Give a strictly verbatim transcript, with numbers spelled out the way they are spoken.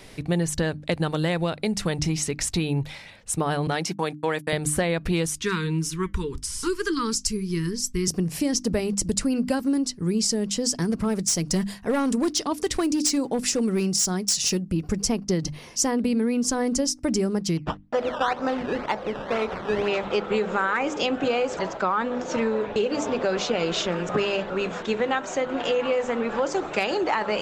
Minister Edna Molewa in twenty sixteen. Smile ninety point four F M Sayer Pierce-Jones reports. Over the last two years, there's been fierce debate between government, researchers and the private sector around which of the twenty-two offshore marine sites should be protected. Sandby marine scientist Pradil Majid. The department is at the stage where it revised M P As. It's gone through various negotiations where we've given up certain areas and we've also gained other